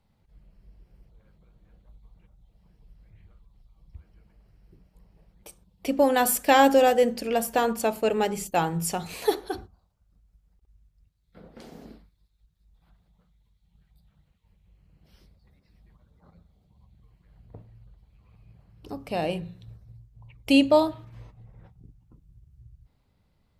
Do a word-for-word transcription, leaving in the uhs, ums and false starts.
Tipo una scatola dentro la stanza a forma di stanza. Ok. Tipo?